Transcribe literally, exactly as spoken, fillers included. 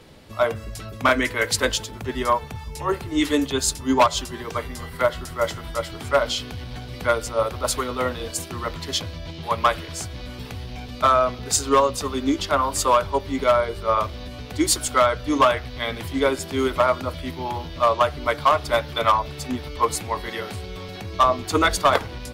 I might make an extension to the video, or you can even just rewatch the video by hitting refresh, refresh, refresh, refresh, because uh, the best way to learn is through repetition, well, in my case. Um, this is a relatively new channel, so I hope you guys uh, do subscribe, do like, and if you guys do, if I have enough people uh, liking my content, then I'll continue to post more videos. Um, until next time.